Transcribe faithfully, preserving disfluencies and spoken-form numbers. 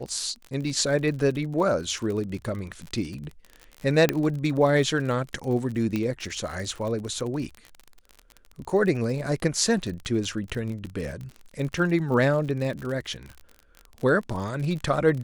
and decided that he was really becoming fatigued, and that it would be wiser not to overdo the exercise while he was so weak. Accordingly, I consented to his returning to bed, and turned him round in that direction, whereupon he tottered